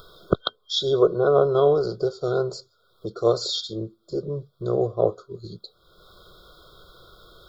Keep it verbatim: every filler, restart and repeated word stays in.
She would never know the difference because she didn't know how to read.